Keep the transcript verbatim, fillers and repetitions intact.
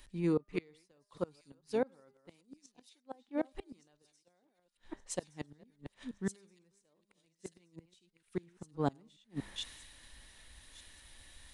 You appear so close an observer of things, I should like your opinion of it, sir, said Henry, removing the silk and exhibiting the cheek free from blemish.